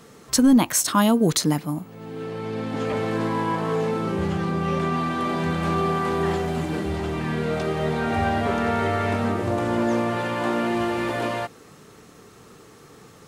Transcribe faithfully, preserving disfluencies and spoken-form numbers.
to the next higher water level.